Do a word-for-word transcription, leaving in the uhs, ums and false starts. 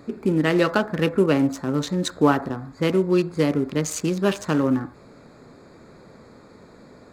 Tindrà lloc al carrer Provença, dos-cents quatre, zero vuit zero tres sis, Barcelona.